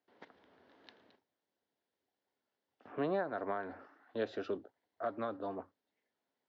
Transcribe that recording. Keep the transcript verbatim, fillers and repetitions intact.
У меня нормально. Я сижу одна дома.